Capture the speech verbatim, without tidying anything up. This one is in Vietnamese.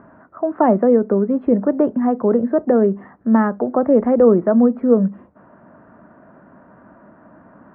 Không phải do yếu tố di truyền quyết định hay cố định suốt đời mà cũng có thể thay đổi do môi trường.